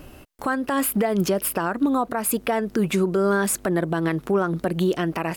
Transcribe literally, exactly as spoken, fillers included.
Qantas dan Jetstar mengoperasikan tujuh belas penerbangan pulang pergi antara